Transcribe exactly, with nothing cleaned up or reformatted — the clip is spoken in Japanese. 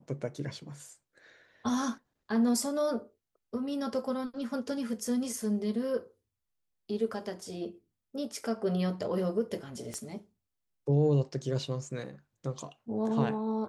だった気がします。あ、あの、その海のところに本当に普通に住んでるイルカたちに近くに寄って泳ぐって感じですね。そうだった気がしますね。なんか、はい。わ